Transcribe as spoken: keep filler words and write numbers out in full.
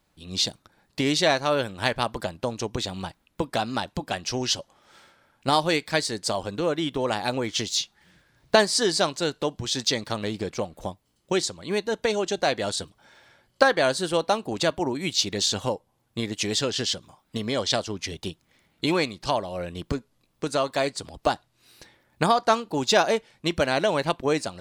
影响，跌下来他会很害怕，不敢动作，不想买，不敢买，不敢出手，然后会开始找很多的利多来安慰自己。但事实上，这都不是健康的一个状况。为什么？因为这背后就代表什么？代表的是说，当股价不如预期的时候，你的决策是什么？你没有下出决定，因为你套牢了，你不不知道该怎么办。然后当股价，哎，你本来认为它不会涨的